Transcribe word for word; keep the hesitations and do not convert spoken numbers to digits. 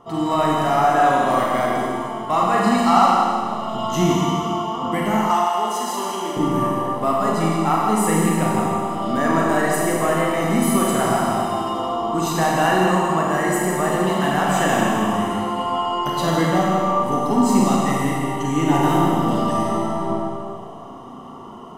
ताला व बरकातुहू। बाबा जी आप जी बेटा आप कौन से सोच में हैं? बाबा जी आपने सही कहा, मैं मदारिस के बारे में ही सोच रहा था। कुछ नादान लोग मदारिस के बारे में अनाप शनाप बोलते हैं। अच्छा बेटा वो कौन सी बातें हैं जो ये नादान बोलते हैं?